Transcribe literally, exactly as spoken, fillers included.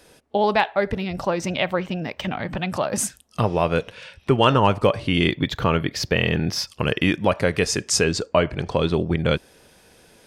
all about opening and closing everything that can open and close. I love it. The one I've got here, which kind of expands on it, it like I guess it says open and close all windows.